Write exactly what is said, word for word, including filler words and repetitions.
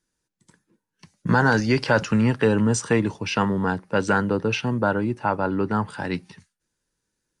من از یه کتونی قرمز خیلی خوشم اومد و زن داداشم برای تولدم خرید.